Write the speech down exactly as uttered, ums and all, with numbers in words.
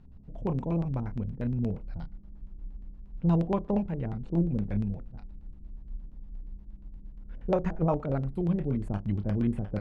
คนก็ลำบากเหมือนกันหมดอะเราก็ต้องพยายามสู้เหมือนกันหมดอะเราเรากำลังสู้ให้บริษัทอยู่แต่บริษัทจะ